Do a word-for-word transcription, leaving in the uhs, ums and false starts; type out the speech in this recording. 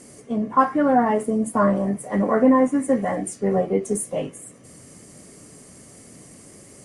in popularizing science and organizes events related to space.